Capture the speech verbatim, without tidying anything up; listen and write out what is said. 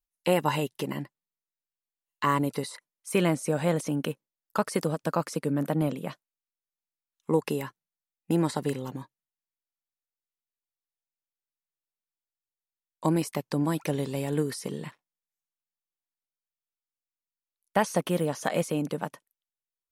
Eeva Heikkinen. Äänitys Silensio Helsinki kaksituhattakaksikymmentäneljä. Lukija Mimosa Villamo. Omistettu Michaelille ja Lucylle. Tässä kirjassa esiintyvät